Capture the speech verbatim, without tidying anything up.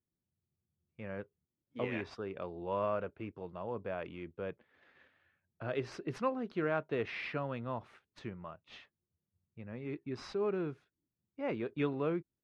You know, Yeah. obviously a lot of people know about you, but uh, it's it's not like you're out there showing off too much. You know, you you're sort of yeah, you're you're low